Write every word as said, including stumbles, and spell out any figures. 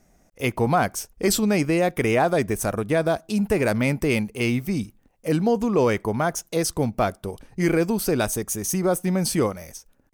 EcoMax es una idea creada y desarrollada íntegramente en A V. El módulo EcoMax es compacto y reduce las excesivas dimensiones.